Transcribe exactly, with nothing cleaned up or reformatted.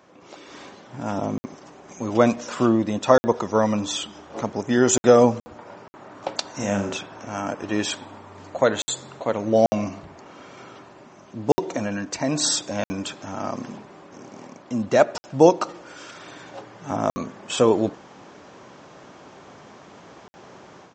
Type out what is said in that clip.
Um, we went through the entire book of Romans a couple of years ago, and uh, it is quite a quite a long book and an intense and um, in-depth book. Um, so it will